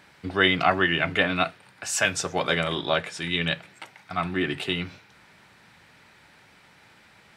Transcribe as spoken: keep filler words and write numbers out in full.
green. I really am getting a, a sense of what they're going to look like as a unit, and I'm really keen.